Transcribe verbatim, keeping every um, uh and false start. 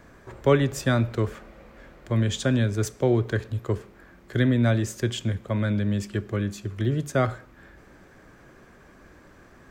policjantów, pomieszczenie zespołu techników kryminalistycznych Komendy Miejskiej Policji w Gliwicach,